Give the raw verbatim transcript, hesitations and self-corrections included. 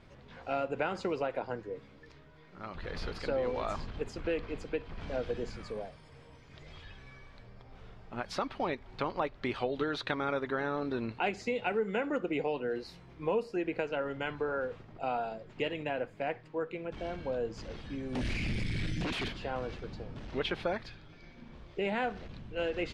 Uh, the bouncer was like a hundred. Okay, so it's gonna so be a while. It's, it's a big, it's a bit of a distance away. Uh, at some point, don't like beholders come out of the ground and? I see. I remember the beholders mostly because I remember uh, getting that effect. Working with them was a huge challenge for Tim. Which effect? They have. Uh, they